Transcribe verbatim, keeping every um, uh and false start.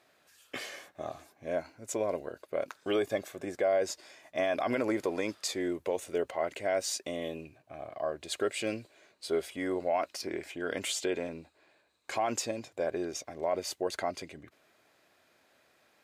Uh, yeah, it's a lot of work, but really thankful for these guys. And I'm going to leave the link to both of their podcasts in uh, our description. So if you want to, if you're interested in content, that is a lot of sports content can be